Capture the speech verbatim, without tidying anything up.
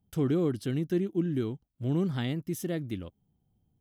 थोड्यो अडचणी तरी उरल्यो, म्हुणून हांयेन तिसऱ्याक दिलो.